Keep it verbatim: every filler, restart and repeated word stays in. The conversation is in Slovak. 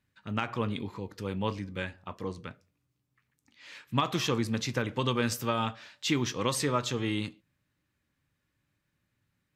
a nakloní ucho k tvojej modlitbe a prosbe. V Matúšovi sme čítali podobenstva, či už o rozsievačovi,